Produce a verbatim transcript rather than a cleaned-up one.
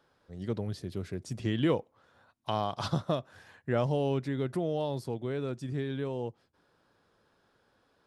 一个东西就是 G T A 六啊，然后这个众望所归的 G T A 六